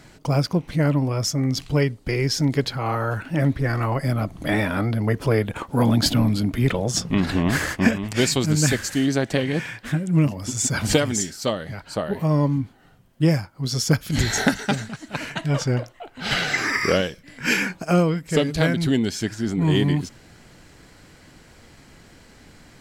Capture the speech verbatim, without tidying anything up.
classical piano lessons, played bass and guitar and piano in a band, and we played Rolling Stones and Beatles. Mm-hmm, mm-hmm. This was the sixties, I take it? No, it was the seventies. seventies, sorry, yeah. sorry. Um, yeah, it was the seventies. Yeah. That's it. Right. Oh, okay. Sometime then, between the sixties and the mm-hmm. eighties.